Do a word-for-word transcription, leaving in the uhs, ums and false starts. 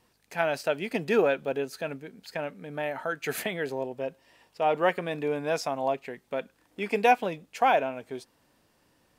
kind of stuff. You can do it, but it's going to be, it's going to, it may hurt your fingers a little bit. So I would recommend doing this on electric, but you can definitely try it on acoustic.